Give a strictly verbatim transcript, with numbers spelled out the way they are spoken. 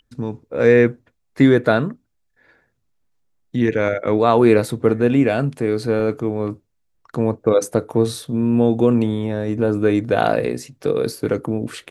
budismo, eh, tibetano y era, wow, y era súper delirante, o sea, como, como toda esta cosmogonía y las deidades y todo esto era como, uff,